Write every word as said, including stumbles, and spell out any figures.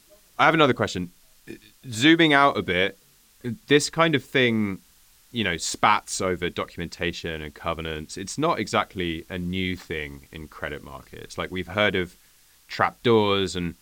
I have another question. Zooming out a bit, this kind of thing, you know, spats over documentation and covenants. It's not exactly a new thing in credit markets. Like we've heard of trapdoors and